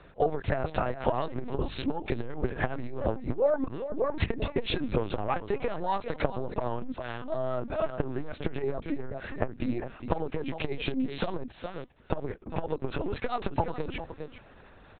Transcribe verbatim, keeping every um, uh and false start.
overcast, high clouds, with a little smoke in there, would it have you uh, warm, warm conditions goes on. I think I lost a couple of pounds uh, yesterday up here at the Public Education Summit. Public, public Wisconsin Public Education.